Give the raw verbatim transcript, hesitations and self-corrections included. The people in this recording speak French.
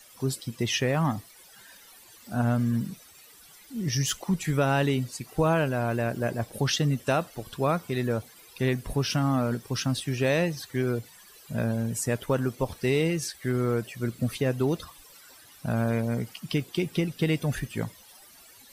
cause qui t'est chère. Euh, jusqu'où tu vas aller? C'est quoi la, la, la, la prochaine étape pour toi? Quel est le, quel est le prochain, le prochain sujet? Est-ce que euh, c'est à toi de le porter? Est-ce que tu veux le confier à d'autres? euh, quel, quel, quel est ton futur?